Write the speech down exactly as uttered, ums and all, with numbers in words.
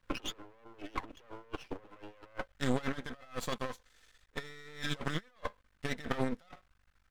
Igualmente para nosotros. Eh, lo primero que hay que preguntar